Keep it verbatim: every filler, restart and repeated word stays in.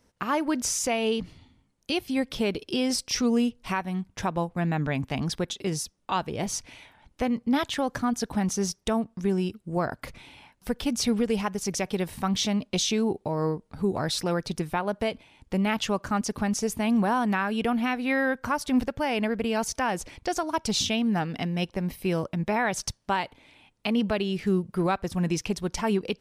I would say if your kid is truly having trouble remembering things, which is obvious, then natural consequences don't really work. For kids who really have this executive function issue or who are slower to develop it, the natural consequences thing, well, now you don't have your costume for the play and everybody else does, does a lot to shame them and make them feel embarrassed. But anybody who grew up as one of these kids will tell you it